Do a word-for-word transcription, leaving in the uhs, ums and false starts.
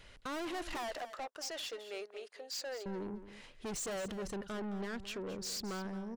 "I have had a proposition made me concerning you," he said with an unnatural smile.